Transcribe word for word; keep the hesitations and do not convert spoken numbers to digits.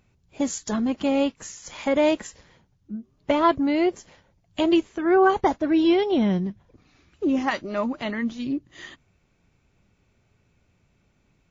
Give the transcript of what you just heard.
His stomach aches, headaches, bad moods, and he threw up at the reunion. He had no energy.